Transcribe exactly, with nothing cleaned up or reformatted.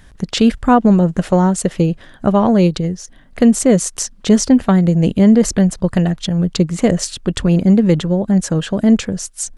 The chief problem of the philosophy of all ages consists just in finding the indispensable connection which exists between individual and social interests.